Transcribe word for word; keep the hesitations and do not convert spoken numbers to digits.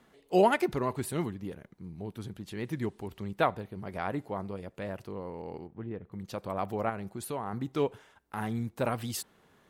O anche per una questione, voglio dire, molto semplicemente di opportunità, perché magari quando hai aperto, voglio dire, cominciato a lavorare in questo ambito, hai intravisto